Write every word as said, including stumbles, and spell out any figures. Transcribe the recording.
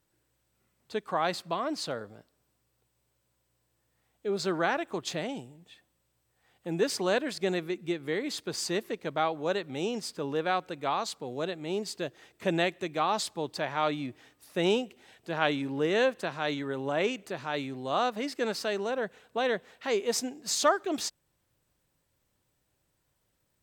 to Christ's bondservant. It was a radical change. And this letter is going to get very specific about what it means to live out the gospel, what it means to connect the gospel to how you think, to how you live, to how you relate, to how you love. He's going to say later, later, hey, it's circumcision.